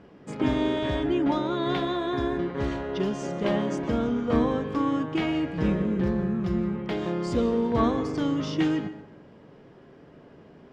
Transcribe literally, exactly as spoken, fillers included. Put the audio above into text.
Anyone, just as the Lord forgave you, so also should